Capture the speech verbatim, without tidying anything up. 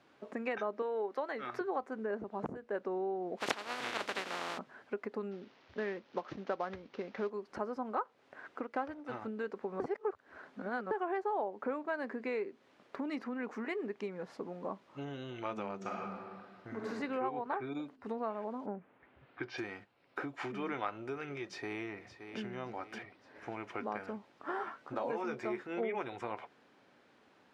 같은 게 나도 전에 유튜브 같은 데서 봤을 때도 자산가들이나 그렇게 돈을 막 진짜 많이 이렇게 결국 자수성가? 그렇게 하시는 어. 분들도 보면 생각을 생각을 해서 결국에는 그게 돈이 돈을 굴리는 느낌이었어 뭔가. 음 맞아 맞아. 뭐 주식을 하거나 그, 부동산을 하거나. 어. 그치. 그 구조를 음. 만드는 게 제일, 제일 중요한 것 같아. 돈을 벌 맞아. 때는. 나 얼마 전에 되게 흥미로운 어. 영상을 봤.